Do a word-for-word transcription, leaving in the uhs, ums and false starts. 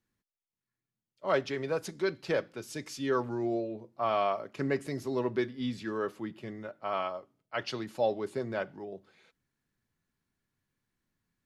All right, Jamie, that's a good tip. The six-year rule uh, can make things a little bit easier if we can uh, actually fall within that rule.